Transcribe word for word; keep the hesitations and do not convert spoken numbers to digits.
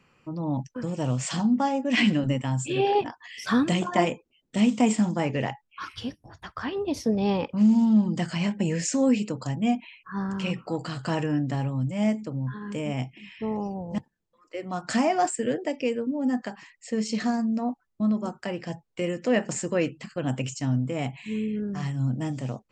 この、どうだろう、さんばいぐらいの値段するかえー、な。だいたさんばい。い、だいたいさんばいぐらい。あ、結構高いんですね。うん。だからやっぱ輸送費とかね、結あ構かかるんだろうね、と思っあ、なるて。ほど。で、まあ、買えはするんだけれども、なんか、そういう市販のものばっかり買ってると、やっぱすごい高くなってきちゃうんで、うん。あの、なんだろう。